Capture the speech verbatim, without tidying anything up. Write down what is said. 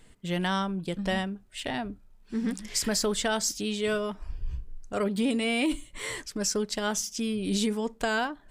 ženám, dětem, všem. Mm-hmm. Jsme součástí, že jo, rodiny, jsme součástí života,